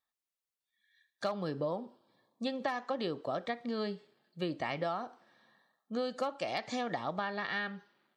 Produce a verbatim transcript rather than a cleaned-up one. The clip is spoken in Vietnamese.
Câu mười bốn. Nhưng ta có điều quở trách ngươi, vì tại đó ngươi có kẻ theo đạo Ba-la-am,